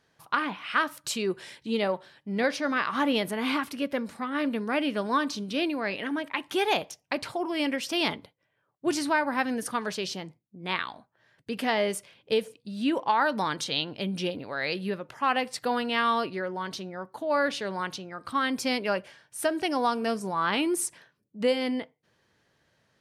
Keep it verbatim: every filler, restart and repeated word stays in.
I have to, you know, nurture my audience and I have to get them primed and ready to launch in January. And I'm like, I get it. I totally understand, which is why we're having this conversation now. Because if you are launching in January, you have a product going out, you're launching your course, you're launching your content, you're like something along those lines, then